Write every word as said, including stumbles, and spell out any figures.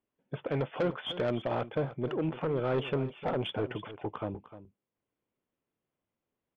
ist eine Volkssternwarte mit umfangreichem Veranstaltungsprogramm.